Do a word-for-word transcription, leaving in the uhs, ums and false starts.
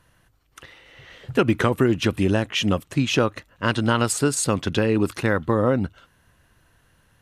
There'll be coverage of the election of Taoiseach and analysis on Today with Claire Byrne.